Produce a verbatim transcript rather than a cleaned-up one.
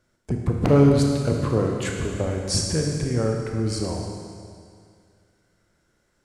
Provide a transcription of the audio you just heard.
The proposed approach provides state-of-the-art results.